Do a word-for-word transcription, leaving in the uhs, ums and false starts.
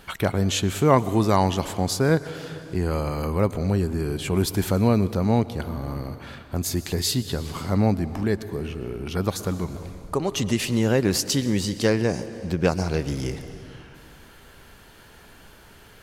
Karl-Heinz Schaeffer, un gros arrangeur français. Et euh, voilà, pour moi, il y a des, sur le Stéphanois notamment, qui est un, un de ses classiques, il y a vraiment des boulettes, quoi. Je, j'adore cet album. Comment tu définirais le style musical de Bernard Lavilliers ?